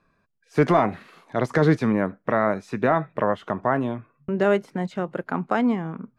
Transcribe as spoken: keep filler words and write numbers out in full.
Светлана, расскажите мне про себя, про вашу компанию. Давайте сначала про компанию.